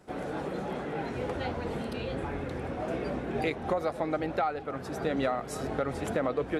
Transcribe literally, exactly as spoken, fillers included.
E cosa fondamentale per un sistema, per un sistema a doppio